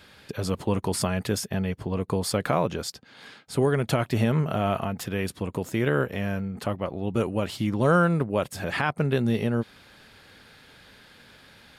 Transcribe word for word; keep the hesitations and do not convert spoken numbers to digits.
as a political scientist and a political psychologist. So we're going to talk to him uh, on today's Political Theater and talk about a little bit what he learned, what happened in the inter.